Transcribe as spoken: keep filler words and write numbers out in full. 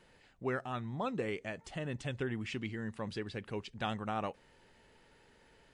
where on Monday at ten and ten thirty we should be hearing from Sabres head coach Don Granato.